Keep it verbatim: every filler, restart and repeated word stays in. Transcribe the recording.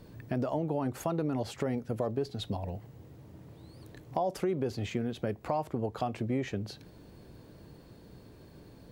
and the ongoing fundamental strength of our business model. All three business units made profitable contributions